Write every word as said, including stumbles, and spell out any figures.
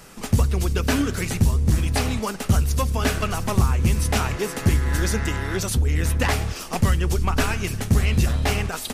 Fucking with the food, a crazy bug, really twenty-one, hunts for fun, but not for lions, tigers, bears, and deers, I swear it's that. I'll burn you with my iron, brand you, and I swear